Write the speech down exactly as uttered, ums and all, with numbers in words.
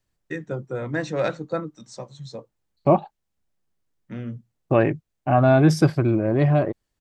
انت بت... ماشي، هو ألف القرن التسعتاشر صح. صح. امم طيب، انا لسه في ال- ليها